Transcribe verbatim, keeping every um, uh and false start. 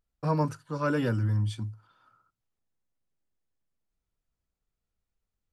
daha mantıklı hale geldi benim için.